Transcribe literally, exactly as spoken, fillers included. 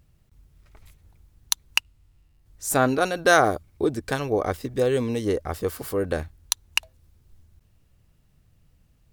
Sandan da a odzi kan wɔ afe biara mu no yɛ afe fofor da.